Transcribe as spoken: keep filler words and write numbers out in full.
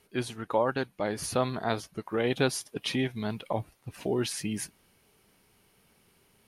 is regarded by some as the greatest achievement of the four seasons.